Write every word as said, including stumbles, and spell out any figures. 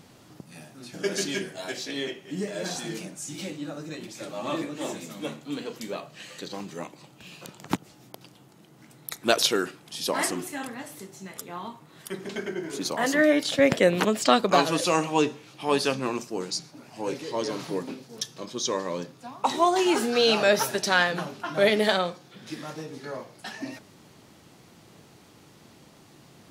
Yeah, that shit. That shit. Yeah, that shit. You can't, you can't, you're not looking at yourself. Oh, okay. no, no, let me help you out, because I'm drunk. That's her. She's awesome. I almost got arrested tonight, y'all. She's awesome. Underage drinking. Let's talk about it. I'm so sorry, Holly. Holly's down here on the floor. Holly, Holly's on the floor. I'm so sorry, Holly. Holly is me most of the time right now. Get my baby girl.